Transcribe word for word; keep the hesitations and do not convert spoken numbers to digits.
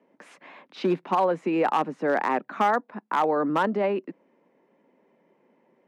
Chief Policy Officer at CARP, our Monday